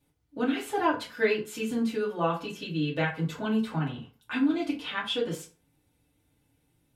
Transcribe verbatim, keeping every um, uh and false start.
When I set out to create season two of Lofty T V back in twenty twenty, I wanted to capture this